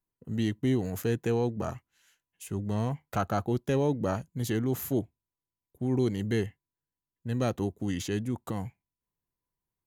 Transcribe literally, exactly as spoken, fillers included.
bíi pé òun fẹ́ tẹ́wọ́ gbà, ṣùgbọ́n kàkà kó tẹ́wọ́ gbà níṣẹ́ ló fò kúrò níbẹ̀ nígbà tó kù ìṣẹ́jú kan.